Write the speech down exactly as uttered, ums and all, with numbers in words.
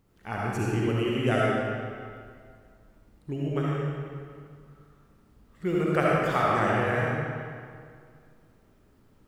อ่านหนังสือพิมพ์วันนี้หรือยังรู้ไหมเรื่องนั้นกลายเป็นข่าวใหญ่เลยนะ